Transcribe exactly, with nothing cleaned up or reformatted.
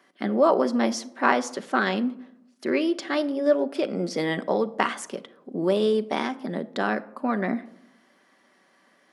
And what was my surprise to find three tiny little kittens in an old basket way back in a dark corner.